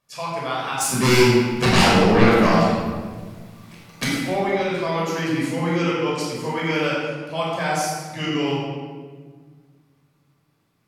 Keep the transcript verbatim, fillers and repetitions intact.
talk about has to be the Bible, Word of God. Before we go to commentaries, before we go to books, before we go to podcasts, Google,